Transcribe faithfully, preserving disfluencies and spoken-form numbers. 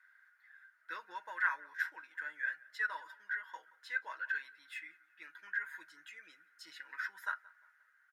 德国爆炸物处理专员接到通知后接管了这一地区，并通知附近居民进行了疏散。